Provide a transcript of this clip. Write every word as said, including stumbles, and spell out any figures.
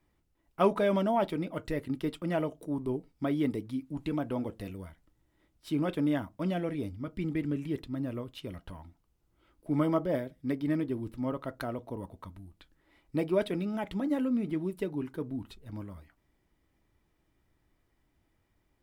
Aukayo nowacho ni otek nikech onyalo kudho mayiende gi ute madongo te lwar. Chieng' nowacho niya, onyalo rieny ma piny bed maliet manyalo chielo tong'. Kuom hawi maber, ne gineno jawuoth moro kakalo korwako kabut. Ne giwacho ni ng'at manyalo miyo jawuoth cha gol kabut emoloyo.